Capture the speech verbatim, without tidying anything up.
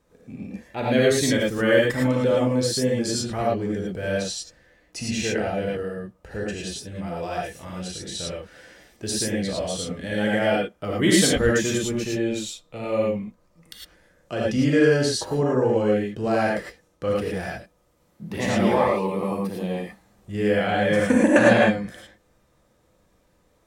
I've never seen a thread come undone on this thing. This is probably the best t-shirt I've ever purchased in my life, honestly. So this thing is awesome. And I got a recent purchase, which is um, Adidas corduroy black bucket hat. Damn, you are a little home today. Yeah, I am. I am.